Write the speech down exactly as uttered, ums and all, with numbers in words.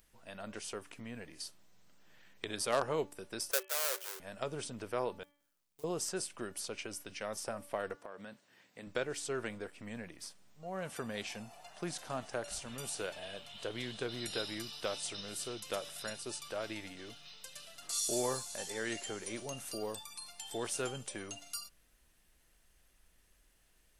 and underserved communities. It is our hope that this technology and others in development will assist groups such as the Johnstown Fire Department in better serving their communities. For more information, please contact CERMUSA at w w w dot cermusa dot francis dot e d u or at area code eight one four, four seven two,